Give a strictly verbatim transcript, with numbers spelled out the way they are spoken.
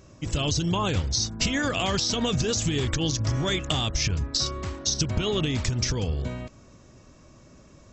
thousand miles. Here are some of this vehicle's great options: stability control,